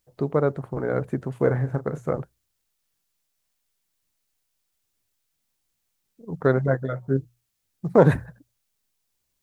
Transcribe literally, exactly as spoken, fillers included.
Tú para tu funeral si tú fueras esa persona. ¿Cuál es la clase?